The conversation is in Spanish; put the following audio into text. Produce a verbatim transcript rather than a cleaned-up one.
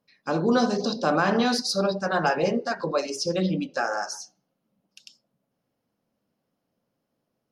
Algunos de estos tamaños solo están a la venta como ediciones limitadas.